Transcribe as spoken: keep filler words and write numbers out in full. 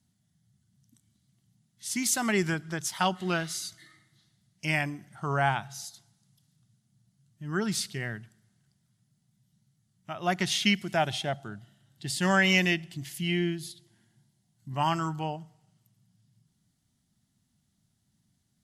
See somebody that, that's helpless and harassed and really scared. Like a sheep without a shepherd. Disoriented, confused, vulnerable.